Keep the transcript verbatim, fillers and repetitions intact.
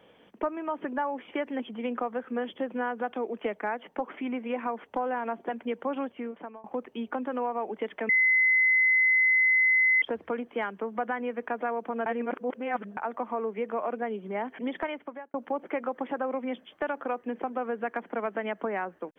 Pomimo sygnałów świetlnych i dźwiękowych mężczyzna zaczął uciekać. Po chwili wjechał w pole, a następnie porzucił samochód i kontynuował ucieczkę przez policjantów. Badanie wykazało ponad alkoholu w jego organizmie. Mieszkaniec powiatu płockiego posiadał również czterokrotny sądowy zakaz prowadzenia pojazdów.